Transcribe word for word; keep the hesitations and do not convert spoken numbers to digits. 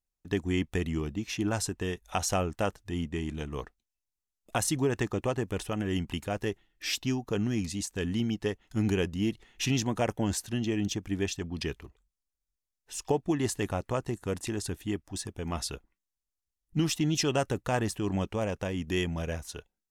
Te cu ei periodic și lasă-te asaltat de ideile lor. Asigură-te că toate persoanele implicate știu că nu există limite, îngrădiri și nici măcar constrângeri în ce privește bugetul. Scopul este ca toate cărțile să fie puse pe masă. Nu știi niciodată care este următoarea ta idee măreață.